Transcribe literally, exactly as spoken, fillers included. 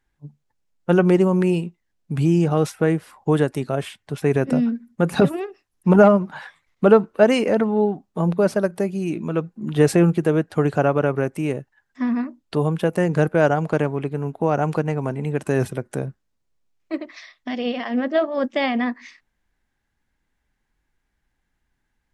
मतलब मेरी मम्मी भी हाउसवाइफ हो जाती काश तो सही रहता। हम्म। मतलब क्यों? मतलब हम- मतलब अरे यार वो हमको ऐसा लगता है कि मतलब जैसे ही उनकी तबीयत थोड़ी खराब खराब रहती है हाँ हाँ। तो हम चाहते हैं घर पे आराम करें वो, लेकिन उनको आराम करने का मन ही नहीं करता है, ऐसा लगता है। अरे यार मतलब होता है ना।